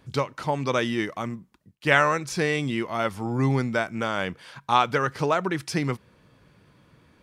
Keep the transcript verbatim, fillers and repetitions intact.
dot com dot a u. I'm guaranteeing you I have ruined that name. Uh, they're a collaborative team of